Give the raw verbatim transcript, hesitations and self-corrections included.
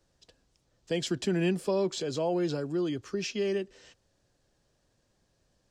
Thanks for tuning in, folks. As always, I really appreciate it.